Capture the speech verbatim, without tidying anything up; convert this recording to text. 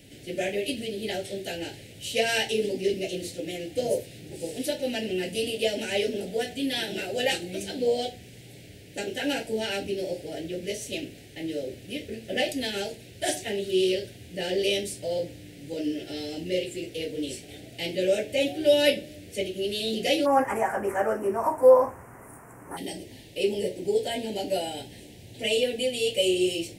Si Brother Edwin hinaut-unta nga siya imong gyud nga instrumento. Kung unsa pa man mga dili diya maayo nga buhat din na nga wala pasabot, tangtanga kuha ang Ginoo ko and you bless him and you right now touch and heal the limbs of Bon uh, Merrifield Ebony. And the Lord, thank you Lord sa digini gayon ani kami karon Ginoo ko. Anang imong gatugutan nga mag uh, prayer dili kay